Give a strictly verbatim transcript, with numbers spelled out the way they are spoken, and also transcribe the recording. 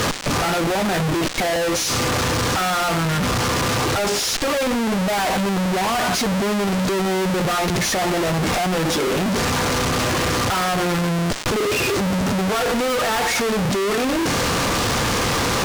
on a woman, because um, assume that you want to be in the divine feminine energy. Um, what you're actually doing